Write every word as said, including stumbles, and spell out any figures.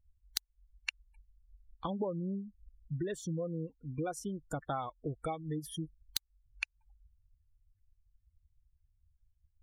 Ang bonu bless sumonu glassing kata oka mesu